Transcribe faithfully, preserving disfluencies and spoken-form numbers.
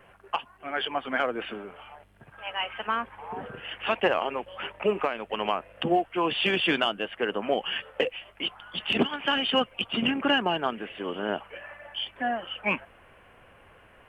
あ、お願いします。梅原です。お願いします。さて、あの今回のこの、まあ、東京収集なんですけれども、えい一番最初はいちねんくらい前なんですよね。うん、